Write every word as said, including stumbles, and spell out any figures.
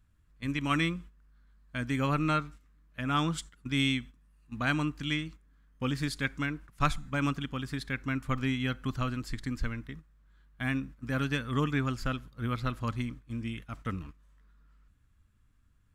In the morning, uh, the governor announced the bi-monthly policy statement, first bi-monthly policy statement for the year two thousand sixteen seventeen, and there was a role reversal, reversal for him in the afternoon.